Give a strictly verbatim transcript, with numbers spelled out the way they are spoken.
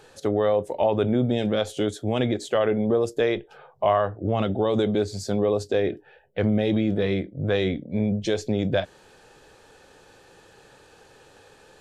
the world for all the newbie investors who want to get started in real estate or want to grow their business in real estate, and maybe they they just need that